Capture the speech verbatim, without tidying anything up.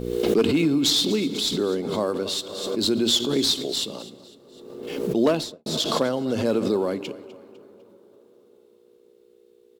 But he who sleeps during harvest is a disgraceful son. Blessings crown the head of the righteous.